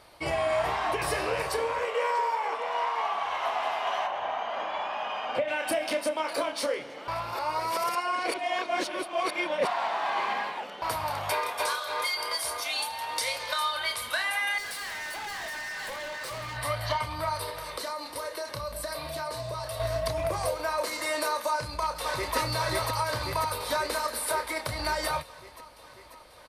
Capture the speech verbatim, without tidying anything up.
This is Lithuania! Can I take you to my country? I am a smoky way. It in your hand back, your knapsack, it in your